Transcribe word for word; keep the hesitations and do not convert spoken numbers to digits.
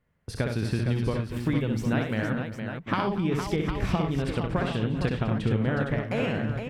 discusses his new book, Freedom's Nightmare, how he escaped communist oppression to come to America, and